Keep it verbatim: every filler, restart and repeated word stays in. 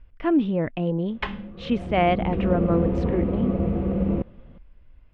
"Come here, Amy," she said after a moment's scrutiny.